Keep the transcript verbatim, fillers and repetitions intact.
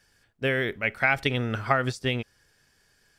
They're by crafting and harvesting